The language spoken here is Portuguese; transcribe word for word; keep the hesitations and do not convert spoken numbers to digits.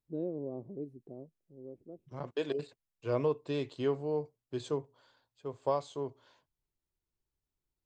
né? O arroz e tal. Eu gosto bastante. Ah, beleza. Já anotei aqui, eu vou ver se eu, se eu faço.